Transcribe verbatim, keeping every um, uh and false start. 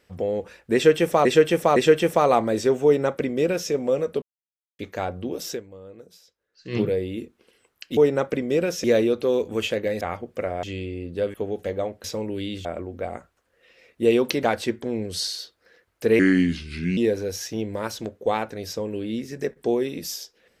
Bom, deixa eu te falar, deixa eu te falar, deixa eu te falar, mas eu vou ir na primeira semana, tô ficar duas semanas por Sim. aí. E vou ir na primeira se- e aí eu tô, vou chegar em carro pra de, de avião, que eu vou pegar um São Luís de alugar. E aí eu queria tipo uns três dias assim, máximo quatro em São Luís e depois